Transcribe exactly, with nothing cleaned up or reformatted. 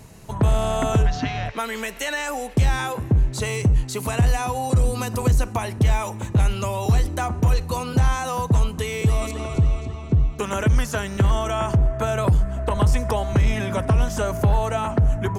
Mami, me tienes juqueado. Sí, si fuera la Uru me tuviese parqueado, dando vueltas por el condado contigo. Tú no eres mi señora, pero toma cinco mil, gástalo en Sephora.